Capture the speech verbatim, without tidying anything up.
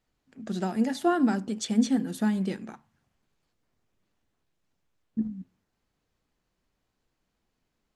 不知道，应该算吧，点浅浅的算一点吧。嗯